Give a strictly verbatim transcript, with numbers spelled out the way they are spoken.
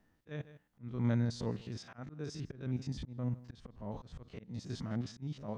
und um ein solches handelt es sich bei der Mietzinsverminderung des Verbrauchers vor Kenntnis des Mangels nicht aus.